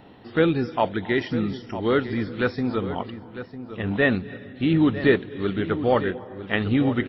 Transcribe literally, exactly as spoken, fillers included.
fulfilled his obligations towards these blessings or not. And then he who did will be rewarded, and he who became